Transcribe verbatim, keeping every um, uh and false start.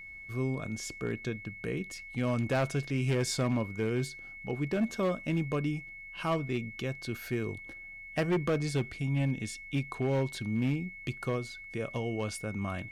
and spirited debate. You'll undoubtedly hear some of those, but we don't tell anybody how they get to feel. Everybody's opinion is equal to me because they're all worse than mine.